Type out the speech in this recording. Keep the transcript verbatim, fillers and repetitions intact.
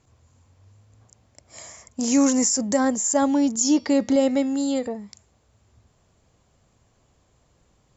южный судан самое дикое племя мира